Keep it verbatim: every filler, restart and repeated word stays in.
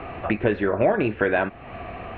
because you're horny for them.